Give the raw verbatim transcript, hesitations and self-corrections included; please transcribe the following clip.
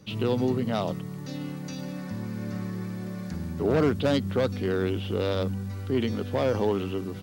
Still moving out. The water tank truck here is uh, feeding the fire hoses of the